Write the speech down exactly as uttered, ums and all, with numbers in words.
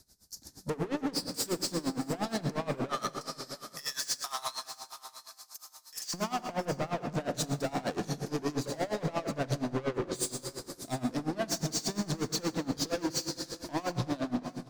But where this fits in, why I brought it up, is um, it's not all about that he died. It is all about that he rose. Um, and yes, the sins were taking place on him